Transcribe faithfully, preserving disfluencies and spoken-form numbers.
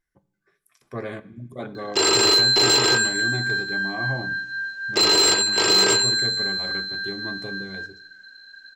Por ejemplo, cuando esa empresa que me dio una que se llamaba Home, me gustaba mucho, no sé por qué, pero la repetí un montón de veces.